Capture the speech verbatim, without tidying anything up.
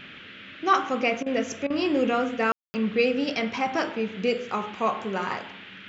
Not forgetting the springy noodles doused in gravy and peppered with bits of pork lard.